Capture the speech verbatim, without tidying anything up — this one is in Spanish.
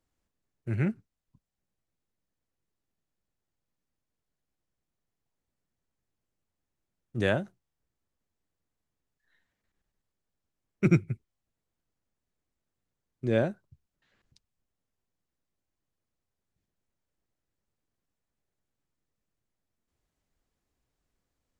Ujú. ¿Ya? ¿Ya?